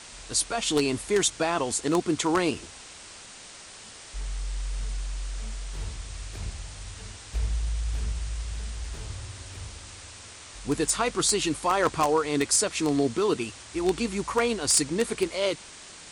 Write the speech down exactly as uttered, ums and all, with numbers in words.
especially in fierce battles in open terrain. With its high-precision firepower and exceptional mobility, it will give Ukraine a significant edge.